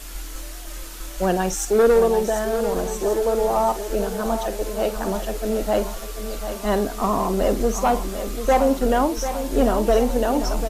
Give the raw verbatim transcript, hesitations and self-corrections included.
When I slid a little down, when I slid a little up, you know, how much I could take, how much I couldn't take. And um, it was like getting to know, you know, getting to know someone.